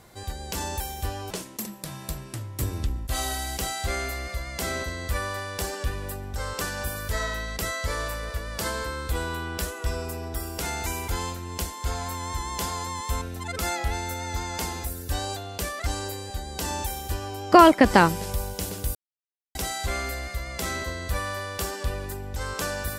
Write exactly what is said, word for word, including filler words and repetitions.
Kolkata.